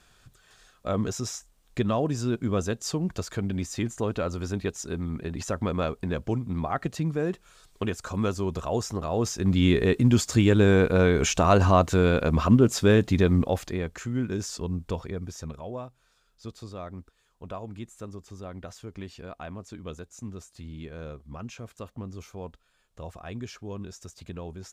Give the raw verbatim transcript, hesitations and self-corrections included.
Ähm, es ist genau diese Übersetzung, das können denn die Sales-Leute, also wir sind jetzt, im, ich sag mal immer, in der bunten Marketingwelt und jetzt kommen wir so draußen raus in die äh, industrielle, äh, stahlharte ähm, Handelswelt, die dann oft eher kühl ist und doch eher ein bisschen rauer sozusagen. Und darum geht es dann sozusagen, das wirklich äh, einmal zu übersetzen, dass die äh, Mannschaft, sagt man so short, darauf eingeschworen ist, dass die genau wissen,